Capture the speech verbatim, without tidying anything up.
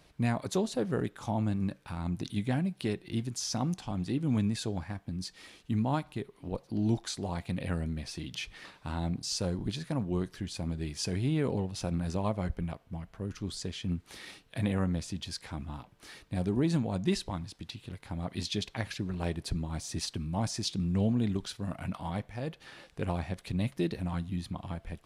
Now, it's also very common um, that you're going to get, even sometimes, even when this all happens, you might get what looks like an error message. Um, so we're just going to work through some of these. So here, all of a sudden, as I've opened up my Pro Tools session, an error message has come up. Now, the reason why this one is particular come up is just actually related to my system. My system normally looks for an iPad that I have connected, and I use my iPad